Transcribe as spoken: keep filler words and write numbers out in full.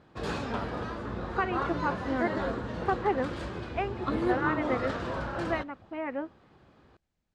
Parayı çöpe atmıyoruz. Satarız. En kötü zarar ederiz. Üzerine koyarız.